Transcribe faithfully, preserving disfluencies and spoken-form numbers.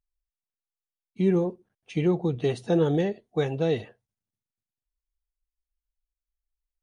Îro çîrok û destana me wenda ye.